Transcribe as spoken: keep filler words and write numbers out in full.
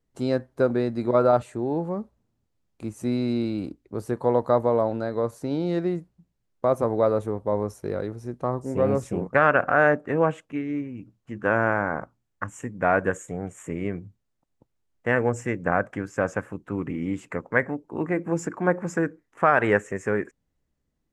Tinha também de guarda-chuva, que se você colocava lá um negocinho, ele passava o guarda-chuva pra você. Aí você tava com o Sim, sim. guarda-chuva. Cara, é, eu acho que, que da a cidade assim em si, tem alguma cidade que você acha futurística? Como é que, o que que você, como é que você faria assim, se eu